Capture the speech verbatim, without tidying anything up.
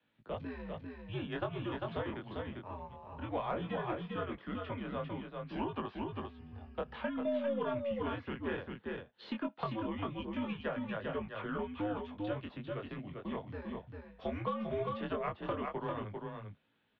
그러니까 이게 예산문제로 구상이 됐거든요. 그리고 아이디어를 교육청 예산도 줄어들었습니다. 그러니까 탈모랑 비교했을 때 시급한 건 오히려 이쪽이지 않냐 이런 결론도 적지 않게 제기가 되고 있고요. 건강보험 재정 악화를 거론하는